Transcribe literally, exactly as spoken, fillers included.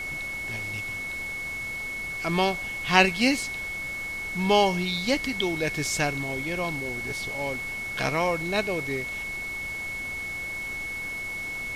نبین. اما هرگز ماهیت دولت سرمایه را مورد سوال قرار نداده